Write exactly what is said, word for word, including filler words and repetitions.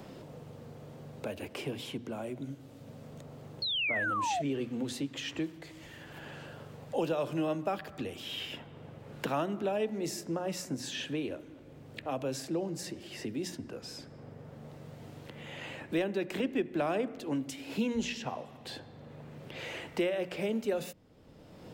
bei der Kirche bleiben, bei einem schwierigen Musikstück oder auch nur am Backblech. Dranbleiben ist meistens schwer, aber es lohnt sich, Sie wissen das. Wer an der Krippe bleibt und hinschaut, der erkennt ja